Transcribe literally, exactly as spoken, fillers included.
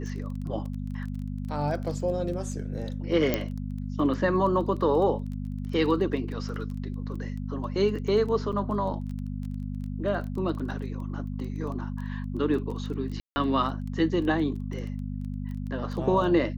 ですよ。もうああ、やっぱそうなりますよね。ええ、その専門のことを英語で勉強するっていうことで、その英語そのものがうまくなるようなっていうような努力をする時間は全然ないんで、だからそこはね、